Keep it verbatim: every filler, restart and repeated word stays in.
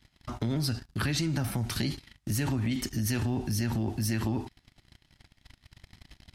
onze, régiment d'infanterie, zéro huit, zéro zéro zéro.